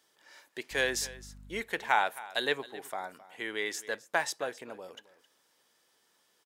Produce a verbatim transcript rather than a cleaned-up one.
Because you could have a Liverpool fan who is the best bloke in the world,